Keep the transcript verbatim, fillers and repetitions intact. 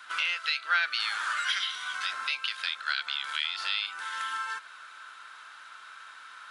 If they grab you, I think if they grab you, anyways, they